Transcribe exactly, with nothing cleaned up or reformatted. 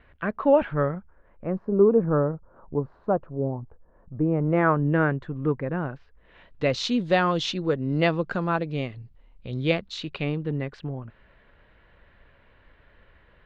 I caught her and saluted her with such warmth, being now none to look at us, that she vowed she would never come out again, and yet she came the next morning.